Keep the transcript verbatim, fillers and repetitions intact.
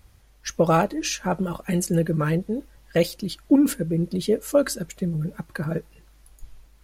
Sporadisch haben auch einzelne Gemeinden rechtlich unverbindliche Volksabstimmungen abgehalten.